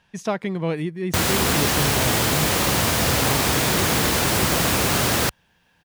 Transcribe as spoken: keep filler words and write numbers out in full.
He's talking about... He, he's